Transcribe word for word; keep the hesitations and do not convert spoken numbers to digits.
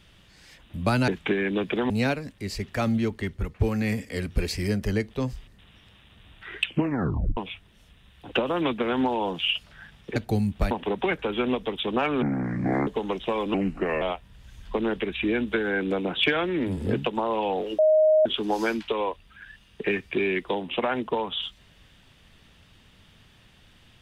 ¿Van a este, no tenemos... planear ese cambio que propone el presidente electo? Bueno, hasta ahora no tenemos, Acompa... tenemos propuestas. Yo en lo personal no he conversado nunca con el presidente de la Nación. Uh-huh. He tomado un en su momento este, con francos